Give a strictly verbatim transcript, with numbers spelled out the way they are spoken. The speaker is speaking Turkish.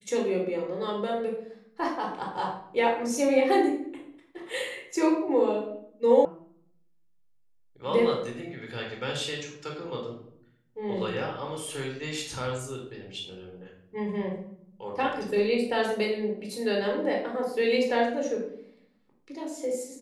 Çalıyor bir yandan. Abi ben bir yapmışım yani. Çok mu? Ne oldu? Def Valla dediğim gibi kanki ben şeye çok takılmadım Hmm. olaya ama söyleyiş tarzı benim için önemli Hı hı. Kanka oradaki. söyleyiş tarzı benim için de önemli de. Aha söyleyiş tarzı da şu. Biraz sessiz